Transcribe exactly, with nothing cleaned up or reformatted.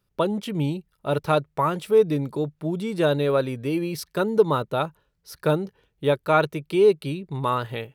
पंचमी अर्थात् पांचवें दिन को पूजी जाने वाली देवी स्कंदमाता, स्कंद या कार्तिकेय की माँ हैं।